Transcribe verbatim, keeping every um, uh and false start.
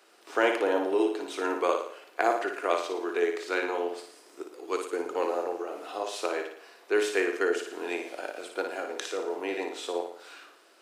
frankly, I'm a little concerned about after crossover day, because I know what's been going on over on the House side. Their State Affairs Committee has been having several meetings, so